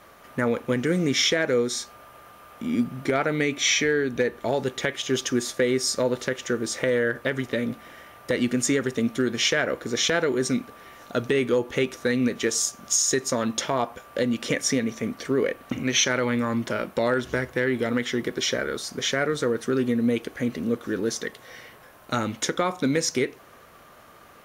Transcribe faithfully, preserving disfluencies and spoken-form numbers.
Now when doing these shadows, you gotta make sure that all the textures to his face, all the texture of his hair, everything, that you can see everything through the shadow, because a shadow isn't a big opaque thing that just sits on top and you can't see anything through it. And the shadowing on the bars back there, you gotta make sure you get the shadows. The shadows are what's really going to make a painting look realistic. Um, took off the misket,